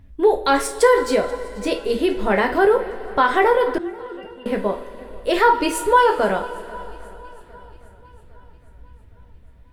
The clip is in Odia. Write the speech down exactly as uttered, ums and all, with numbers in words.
ମୁଁ ଆଶ୍ଚର୍ଯ୍ୟ ଯେ ଏହି ଭଡ଼ା ଘରୁ ପାହାଡ଼ର ଦୃଶ୍ୟ ହେବ। ଏହା ବିସ୍ମୟକର!